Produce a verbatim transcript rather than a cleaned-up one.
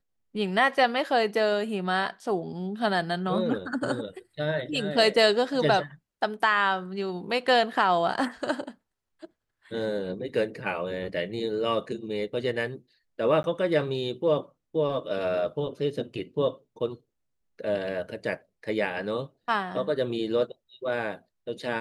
หญิงน่าจะไม่เคยเจอหิมะสูงขนาดนั้นเออเนาะ เออใช่ หญิใช่งเคยเจอก็คือแบบจะใช่ตามๆอยู่ไม่เกินเข่าอ่ะ เออไม่เกินข่าวไงแต่นี่ล่อครึ่งเมตรเพราะฉะนั้นแต่ว่าเขาก็ยังมีพวกพวกเอ่อพวกเทศกิจพวกคนเอ่อขจัดขยะเนอะ ค่เขาก็จะะมีรถที่ว่าเช้า